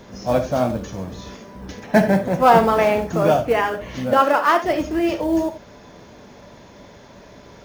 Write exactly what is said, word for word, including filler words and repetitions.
Alexander Đurić. Tvoja malenkost, jel? Dobro, Aco, jesi li u